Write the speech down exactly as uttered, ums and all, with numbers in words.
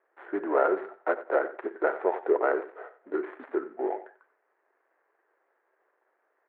suédoises attaquent la forteresse de Sisselbourg.